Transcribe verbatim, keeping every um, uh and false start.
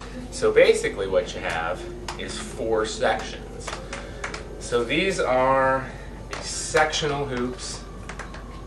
So basically what you have is four sections. So these are the sectional hoops